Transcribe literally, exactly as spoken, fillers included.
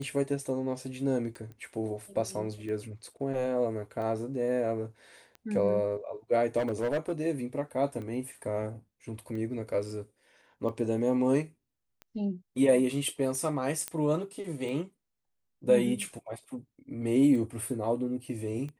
a gente vai testando nossa dinâmica. Tipo, vou passar uns dias juntos com ela, na casa dela, que Uhum. ela alugar e tal, mas ela vai poder vir pra cá também, ficar junto comigo na casa, no A P da minha mãe. Sim. E aí a gente pensa mais pro ano que vem, daí, Uhum. tipo, mais pro meio, pro final do ano que vem,